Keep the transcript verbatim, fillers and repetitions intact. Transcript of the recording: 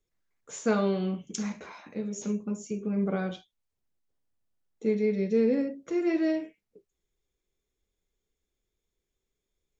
que são. Ai, pá, eu ver se eu me consigo lembrar.